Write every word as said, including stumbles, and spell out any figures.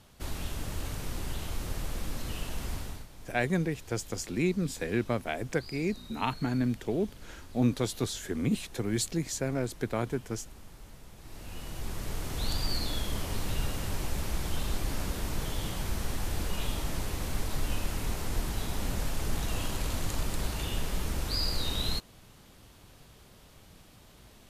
Eigentlich, dass das Leben selber weitergeht nach meinem Tod und dass das für mich tröstlich sei, weil es bedeutet, dass